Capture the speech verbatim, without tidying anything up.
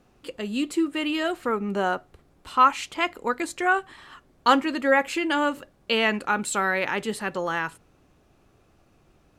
a YouTube video from the Posh Tech Orchestra under the direction of, and I'm sorry, I just had to laugh.